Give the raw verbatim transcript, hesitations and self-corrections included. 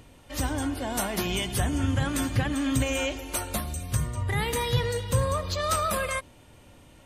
ചാഞ്ചാടിയ ചന്തം കണ്ടേ